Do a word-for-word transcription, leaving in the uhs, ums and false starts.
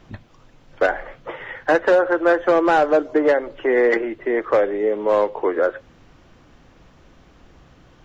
بله. حتی خدمت شما من اول بگم که هیته کاری ما کجاست.